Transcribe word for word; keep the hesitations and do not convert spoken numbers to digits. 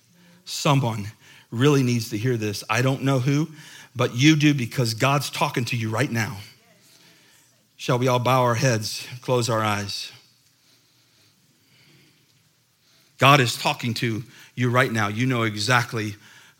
Someone really needs to hear this. I don't know who, but you do, because God's talking to you right now. Shall we all bow our heads, close our eyes? God is talking to you right now. You know exactly